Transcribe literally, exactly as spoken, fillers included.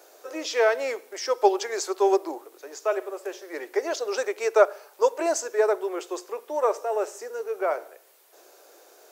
Отличие, они еще получили Святого Духа, то есть они стали по-настоящему верить. Конечно, нужны какие-то, но в принципе, я так думаю, что структура стала синагогальной.